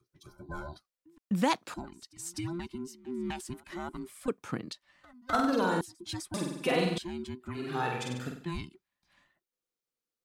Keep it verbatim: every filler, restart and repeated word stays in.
of the world. That point, steelmaking's massive carbon footprint underlines just what a game-changer green hydrogen could be.